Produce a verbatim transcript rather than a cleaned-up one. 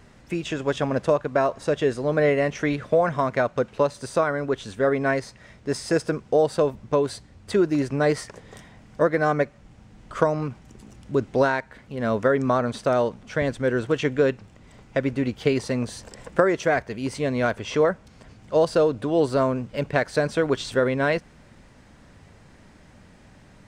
features which I'm going to talk about, such as illuminated entry, horn honk output, plus the siren, which is very nice. This system also boasts two of these nice ergonomic chrome with black, you know, very modern style transmitters, which are good. Heavy duty casings, very attractive, easy on the eye for sure. Also dual zone impact sensor, which is very nice.